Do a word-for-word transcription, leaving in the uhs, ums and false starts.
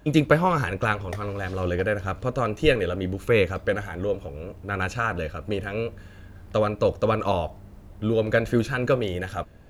จริงๆไปห้องอาหารกลางของทางโรงแรมเราเลยก็ได้นะครับเพราะตอนเที่ยงเนี่ยเรามีบุฟเฟ่ครับเป็นอาหารรวมของนานาชาติเลยครับมีทั้งตะวันตกตะวันออกรวมกันฟิวชั่นก็มีนะครับ